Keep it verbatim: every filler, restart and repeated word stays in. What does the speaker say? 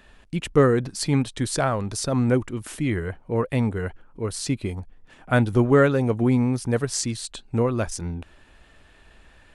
Each bird seemed to sound some note of fear or anger or seeking, and the whirling of wings never ceased nor lessened.